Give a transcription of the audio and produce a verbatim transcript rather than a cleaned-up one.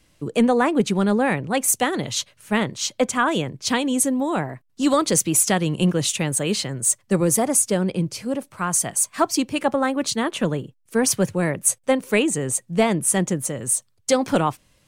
in the language you want to learn, like Spanish, French, Italian, Chinese, and more. You won't just be studying English translations. The Rosetta Stone intuitive process helps you pick up a language naturally, first with words, then phrases, then sentences. Don't put off